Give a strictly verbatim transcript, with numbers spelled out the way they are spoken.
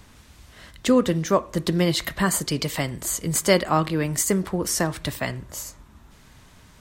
Jordan dropped the diminished capacity defense, instead arguing simple self-defense.